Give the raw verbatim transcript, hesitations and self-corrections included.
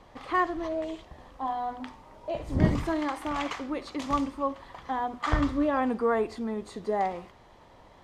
Academy. Um, it's really sunny outside, which is wonderful, um, and we are in a great mood today.